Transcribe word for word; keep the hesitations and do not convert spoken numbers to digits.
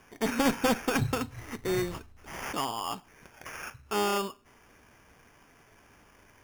is Saw. Um,